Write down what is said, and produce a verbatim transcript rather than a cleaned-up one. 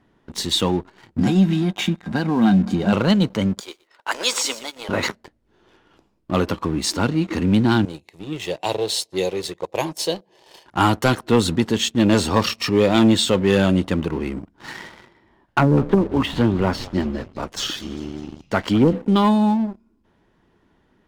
jsou největší kverulanti a renitenti a nic jim není recht. Ale takový starý kriminálník ví, že arest je riziko práce a tak to zbytečně nezhořčuje ani sobě, ani těm druhým. Ale to už sem vlastně nepatří. Tak jednou